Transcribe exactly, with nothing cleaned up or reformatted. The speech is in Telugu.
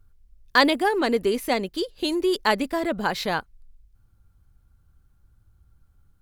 అనగా మన దేశానికి హిందీ అధికార భాష.